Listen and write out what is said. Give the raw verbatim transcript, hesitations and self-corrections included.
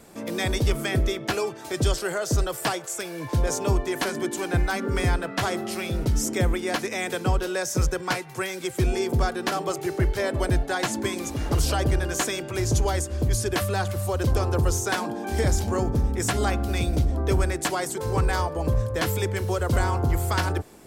In any event they blew, they just rehearsing the fight scene. There's no difference between a nightmare and a pipe dream. Scary at the end and all the lessons they might bring. If you live by the numbers, be prepared when the dice spins. I'm striking in the same place twice. You see the flash before the thunderous sound. Yes bro, it's lightning. Doing it twice with one album, then flipping both around, you find the